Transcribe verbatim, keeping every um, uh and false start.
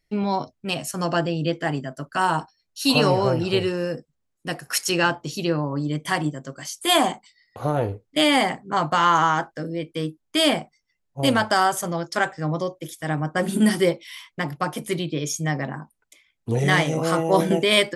もね、その場で入れたりだとか、肥はい料を入れはいはい。る、なんか口があって肥料を入れたりだとかして、はい。で、まあ、バーっと植えていって、で、まはたそのトラックが戻ってきたら、またみんなで、なんかバケツリレーしながら、苗を運んい。ええで、